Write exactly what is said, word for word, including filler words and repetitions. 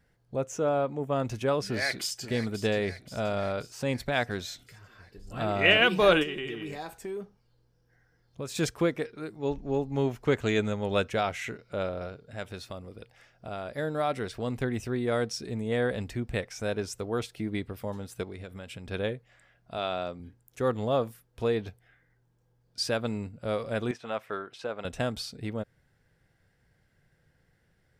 Let's uh, move on to Jealous's next, game next, of the day. Next, uh, next, Saints Packers. Uh, yeah, buddy. To, did we have to? Let's just quick. We'll we'll move quickly, and then we'll let Josh uh, have his fun with it. Uh, Aaron Rodgers, one hundred thirty-three yards in the air and two picks. That is the worst Q B performance that we have mentioned today. Um, Jordan Love played seven, uh, at least enough for seven attempts. He went